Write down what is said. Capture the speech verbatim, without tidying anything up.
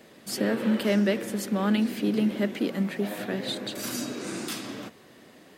And came back this morning feeling happy and refreshed.